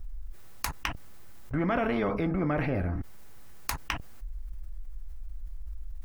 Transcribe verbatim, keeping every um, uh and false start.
Dwe mar ariyo en dwe mar hera.